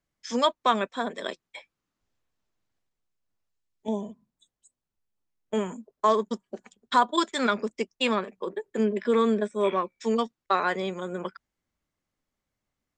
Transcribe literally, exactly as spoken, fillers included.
붕어빵을 파는 데가 있대. 어. 응. 나도 그 가 보지는 않고 듣기만 했거든. 근데 그런 데서 막 붕어빵 아니면은 막